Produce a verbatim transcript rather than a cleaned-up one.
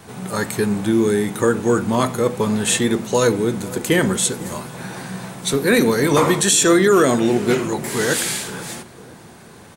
I can do a cardboard mock-up on the sheet of plywood that the camera's sitting on. So anyway, let me just show you around a little bit real quick.